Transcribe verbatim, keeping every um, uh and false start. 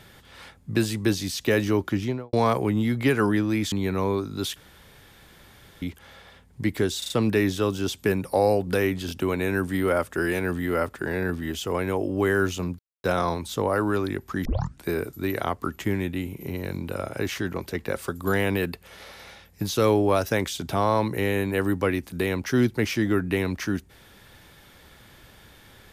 busy, busy schedule. Because you know what, when you get a release, you know, this, because some days they'll just spend all day just doing interview after interview after interview. So I know it wears them down. So I really appreciate the, the opportunity, and uh, I sure don't take that for granted. And so uh, thanks to Tom and everybody at The Damn Truth. Make sure you go to Damn Truth